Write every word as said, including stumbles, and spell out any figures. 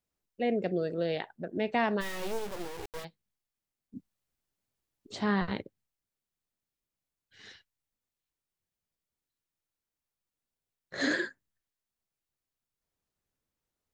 เล่นกับหนูอีกเลยอ่ะแบบไม่กล้ามายุ่งกับหนูอีกเลยใช่